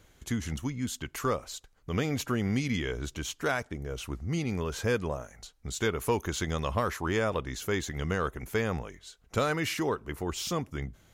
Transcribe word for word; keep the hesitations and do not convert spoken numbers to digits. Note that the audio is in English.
Institutions we used to trust. The mainstream media is distracting us with meaningless headlines instead of focusing on the harsh realities facing American families. Time is short before something